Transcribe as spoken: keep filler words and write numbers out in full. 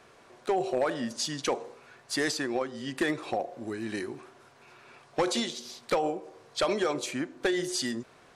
都可以知足，這是我已經學會了。我知道怎樣處卑賤，